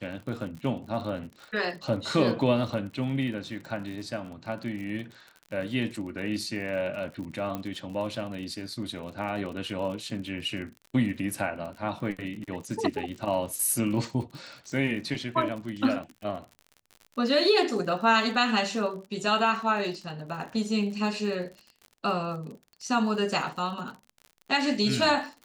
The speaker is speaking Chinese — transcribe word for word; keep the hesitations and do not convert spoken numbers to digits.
权会很重，他很对很客观、很中立的去看这些项目，他对于呃业主的一些呃主张，对承包商的一些诉求，他有的时候甚至是不予理睬的，他会有自己的一套思路，所以确实非常不一样啊。我觉得业主的话，一般还是有比较大话语权的吧，毕竟他是呃项目的甲方嘛。但是的确，嗯、